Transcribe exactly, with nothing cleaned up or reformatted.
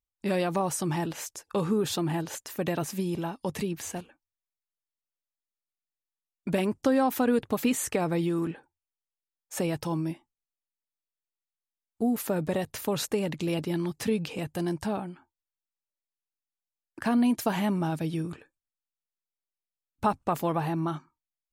Gör jag vad som helst och hur som helst för deras vila och trivsel. Bengt och jag far ut på fiske över jul, säger Tommy. Oförberett får städglädjen och tryggheten en törn. Kan ni inte vara hemma över jul? Pappa får vara hemma.